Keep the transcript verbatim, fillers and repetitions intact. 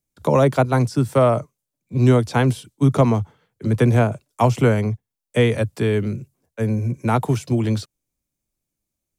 Så går der ikke ret lang tid før New York Times udkommer med den her afsløring af, at øh, en narkosmuglings